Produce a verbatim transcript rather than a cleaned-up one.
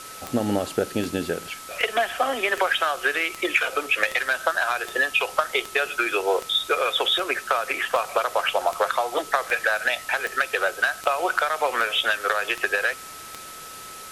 Münasibətiniz necədir? Ermənistanın yeni baş naziri ilk adım kimi Ermənistan əhalisinin çoxdan ehtiyac duyduğu sosial-iqtisadi islahatlara başlamaq və xalqın problemlərini həll etmək əvəzinə Dağlıq Qarabağ mövzusuna müraciət edərək